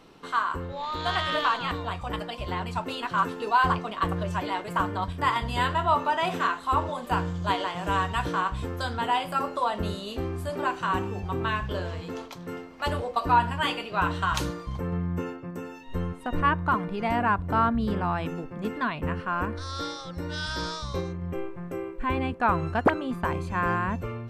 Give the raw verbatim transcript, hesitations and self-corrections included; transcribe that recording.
ค่ะเรื่องนี้นะคะเนี่ยหลายคนอาจจะเคยเห็นแล้วใน ช้อปปี้ นะคะหรือว่าหลายคนเนี่ยอาจจะเคยใช้แล้วด้วยซ้ำเนาะแต่อันเนี้ยแม่โบก็ได้หาข้อมูลจากหลายๆร้านนะคะจนมาได้เจ้าตัวนี้ซึ่งราคาถูกมากๆเลยมาดูอุปกรณ์ข้างในกันดีกว่าค่ะสภาพกล่องที่ได้รับก็มีรอยบุบนิดหน่อยนะคะ oh, no. ภายในกล่องก็จะมีสายชาร์จ